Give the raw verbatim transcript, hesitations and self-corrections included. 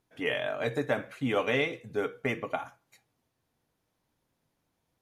Pierre était un prieuré de Pébrac.